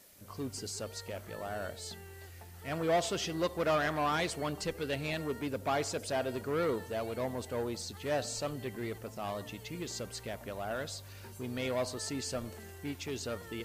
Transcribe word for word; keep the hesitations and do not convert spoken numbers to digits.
includes the subscapularis. And we also should look with our M R Is. One tip of the hand would be the biceps out of the groove. That would almost always suggest some degree of pathology to your subscapularis. We may also see some features of the